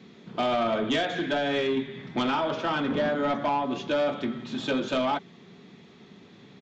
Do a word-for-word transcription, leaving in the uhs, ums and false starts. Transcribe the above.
Uh, yesterday, when I was trying to gather up all the stuff to, to so so I